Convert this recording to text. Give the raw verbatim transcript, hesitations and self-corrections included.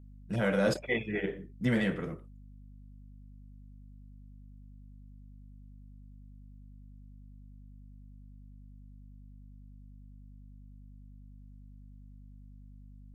La verdad es que, dime, dime, perdón.